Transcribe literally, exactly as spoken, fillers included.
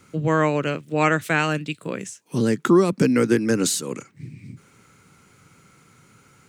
world of waterfowl and decoys? Well, I grew up in northern Minnesota.